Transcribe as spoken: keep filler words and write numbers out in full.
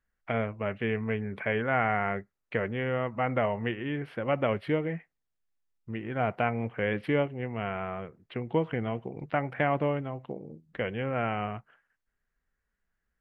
Ờ, Bởi vì mình thấy là kiểu như ban đầu Mỹ sẽ bắt đầu trước ấy. Mỹ là tăng thuế trước nhưng mà Trung Quốc thì nó cũng tăng theo thôi, nó cũng kiểu như là